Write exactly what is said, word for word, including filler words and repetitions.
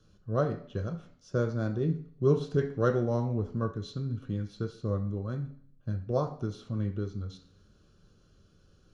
Right, Jeff, says Andy. We'll stick right along with Murchison if he insists on going, and block this funny business.